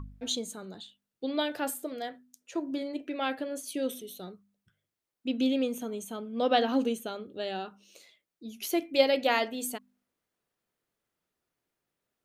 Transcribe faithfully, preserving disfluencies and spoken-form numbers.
insanlar. Bundan kastım ne? Çok bilindik bir markanın C E O'suysan, bir bilim insanıysan, Nobel aldıysan veya yüksek bir yere geldiysen